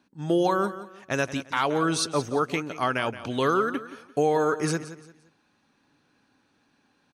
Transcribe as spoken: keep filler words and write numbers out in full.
more and that the hours of working are now blurred? Or is it